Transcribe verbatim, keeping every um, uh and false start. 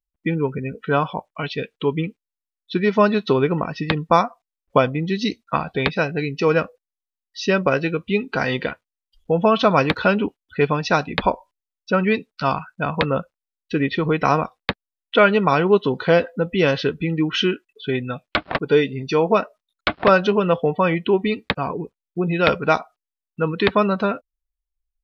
兵种肯定非常好，而且多兵。这地方就走了一个马七进八，缓兵之计啊，等一下再给你较量，先把这个兵赶一赶。红方上马去看住，黑方下底炮将军啊，然后呢这里退回打马。这儿你马如果走开，那必然是兵丢失，所以呢不得已进行交换。换了之后呢，红方于多兵啊，问问题倒也不大。那么对方呢，他